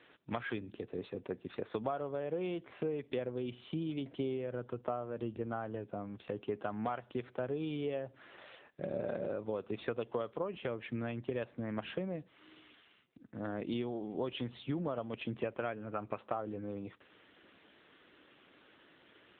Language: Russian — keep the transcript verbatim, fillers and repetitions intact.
машинки, то есть вот эти все Subaru Вайрейцы, первые Сивики, Ратата в оригинале, там всякие там марки вторые, э, вот, и все такое прочее, в общем, на интересные машины, э, и очень с юмором, очень театрально там поставлены у них